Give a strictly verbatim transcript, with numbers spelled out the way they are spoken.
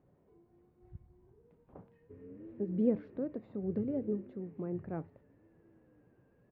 сбер что это все удали одну пчелу в minecraft